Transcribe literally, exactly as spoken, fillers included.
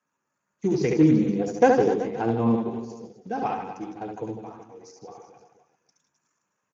Chiuse quindi la stagione al nono posto, davanti al compagno di squadra.